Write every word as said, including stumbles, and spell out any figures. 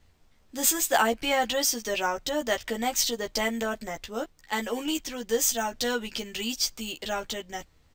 This is the I P address of the router that connects to the ten dot network, and only through this router we can reach the routed network.